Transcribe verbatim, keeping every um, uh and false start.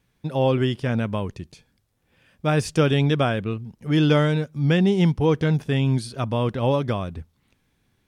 all we can about it. By studying the Bible, we learn many important things about our God.